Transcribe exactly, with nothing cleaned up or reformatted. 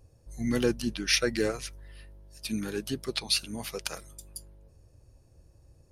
ou maladie de Chagas est une maladie potentiellement fatale.